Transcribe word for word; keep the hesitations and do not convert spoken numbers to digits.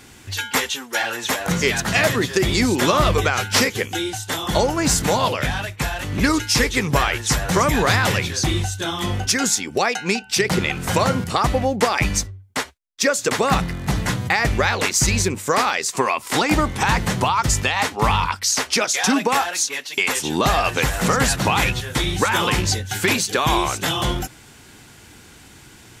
It's everything you love about chicken, only smaller. New Chicken Bites from Rally's. Juicy white meat chicken in fun, poppable bites. Just a buck. Add Rally's seasoned fries for a flavor-packed box that rocks. Just two bucks. It's love at first bite. Rally's. Feast on.